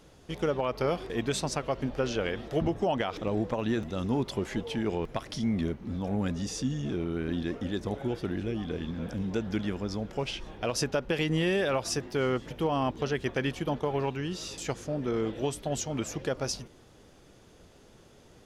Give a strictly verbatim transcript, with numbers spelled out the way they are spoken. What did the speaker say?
mille collaborateurs et deux cent cinquante mille places gérées, pour beaucoup en gare. Alors vous parliez d'un autre futur parking non loin d'ici, euh, il, est, il est en cours celui-là, il a une, une date de livraison proche. Alors c'est à Périgné, alors c'est euh, plutôt un projet qui est à l'étude encore aujourd'hui, sur fond de grosses tensions de sous-capacité.